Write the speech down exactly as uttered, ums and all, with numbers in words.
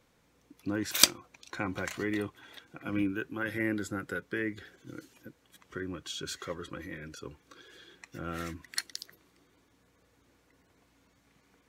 Nice compact radio. I mean, that my hand is not that big. It pretty much just covers my hand. So um,